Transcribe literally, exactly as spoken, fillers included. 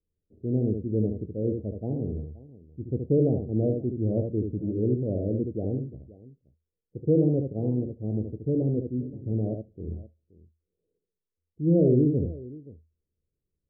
Kvinderne de vender tilbage fra sangerne. De fortæller om alt det, de har oplevet til de ældre og alle de andre. Fortæller om, at dragen er kommet. Fortæller om, at Jesus han er opstået. De her ældre,